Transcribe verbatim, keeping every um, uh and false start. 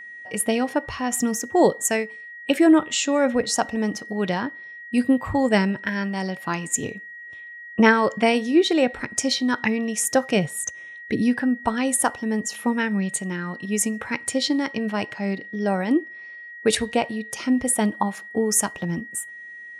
is they offer personal support. So if you're not sure of which supplement to order, you can call them and they'll advise you. Now, they're usually a practitioner-only stockist, but you can buy supplements from Amrita now using practitioner invite code Lauren, which will get you ten percent off all supplements.